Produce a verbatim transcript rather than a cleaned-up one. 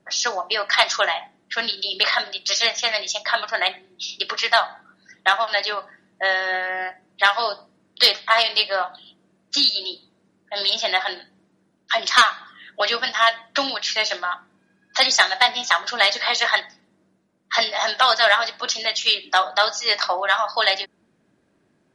可是我没有看出来，说你你没看，你只是现在你先看不出来，你你不知道。然后呢就呃，然后对他还有那个记忆力很明显的很很差。我就问他中午吃的什么，他就想了半天想不出来，就开始很很很暴躁，然后就不停的去挠挠自己的头，然后后来就